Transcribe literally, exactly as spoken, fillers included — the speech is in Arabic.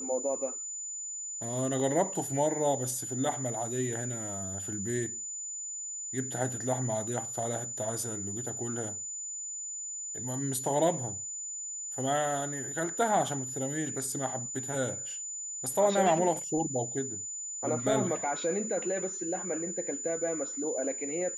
الموضوع ده؟ آه، انا جربته في مره بس في اللحمه العاديه هنا في البيت. جبت حته لحمه عاديه حطيت عليها حته عسل وجيت اكلها. المهم مستغربها. فما يعني اكلتها عشان ما تترميش بس ما حبيتهاش. بس طبعا هي عشان معموله احنا، في شوربه وكده انا فاهمك، والملح. عشان انت هتلاقي بس اللحمه اللي انت اكلتها بقى مسلوقه، لكن هي